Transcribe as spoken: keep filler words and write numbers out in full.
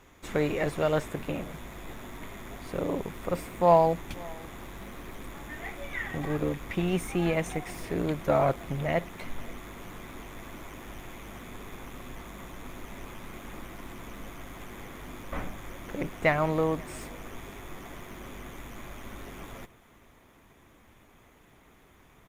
tree as well as the game. So first of all, go to p c s x two dot net. Click downloads.